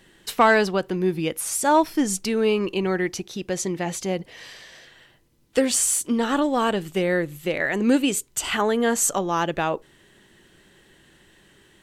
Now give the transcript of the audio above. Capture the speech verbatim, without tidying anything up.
As far as what the movie itself is doing in order to keep us invested, there's not a lot of there there. And the movie's telling us a lot about